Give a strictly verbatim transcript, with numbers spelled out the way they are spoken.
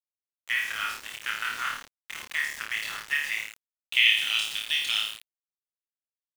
کہ راست نہیں کر رہا کیونکہ ہمیں جانتے تھے کہ راست نہیں تھا.